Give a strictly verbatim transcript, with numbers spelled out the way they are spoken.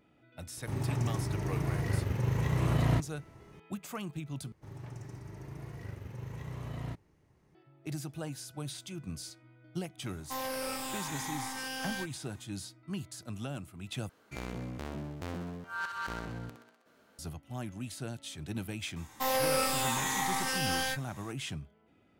and seventeen master programs. We train people to... It is a place where students, lecturers, businesses and researchers meet and learn from each other. Of applied research and innovation works as a multidisciplinary collaboration.